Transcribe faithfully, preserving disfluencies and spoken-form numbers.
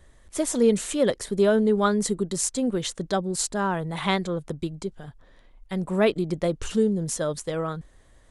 Cecily and Felix were the only ones who could distinguish the double star in the handle of the Big Dipper, and greatly did they plume themselves thereon.